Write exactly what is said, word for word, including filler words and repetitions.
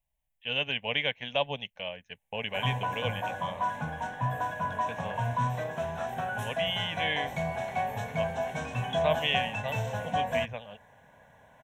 여자들이 머리가 길다 보니까 이제 머리 말리는데 오래 걸리잖아. 그래서 머리를 막 이, 삼 일 이상 혹은 그 이상